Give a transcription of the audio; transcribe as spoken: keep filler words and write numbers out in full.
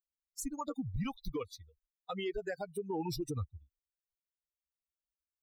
সিনেমাটা খুব বিরক্তিকর ছিল। আমি এটা দেখার জন্য অনুশোচনা করি।